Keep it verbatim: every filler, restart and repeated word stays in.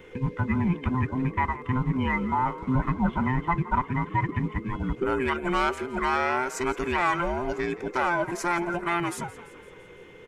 Una figura senatoriale che i deputati sanno la nostra